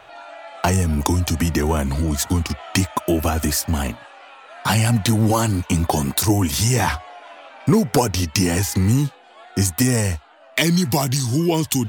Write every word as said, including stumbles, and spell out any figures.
I am going to be the one who is going to take over this mine. I am the one in control here. Nobody dares me. Is there anybody who wants to